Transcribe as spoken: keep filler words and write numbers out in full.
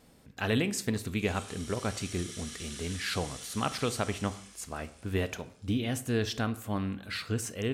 Alle Links findest du wie gehabt im Blogartikel und in den Shownotes. Zum Abschluss habe ich noch zwei Bewertungen. Die erste stammt von Schriss elf.